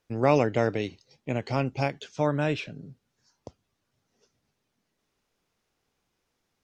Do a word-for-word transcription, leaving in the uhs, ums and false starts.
and roller derby in a compact formation.